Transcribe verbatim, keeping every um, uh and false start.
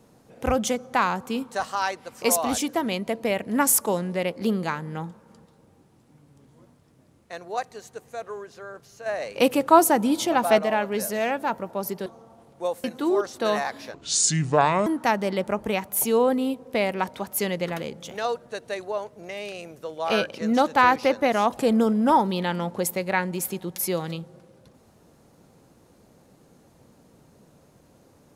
progettati esplicitamente per nascondere l'inganno. E che cosa dice la Federal Reserve a proposito di tutto? Si vanta delle proprie azioni per l'attuazione della legge. E notate però che non nominano queste grandi istituzioni.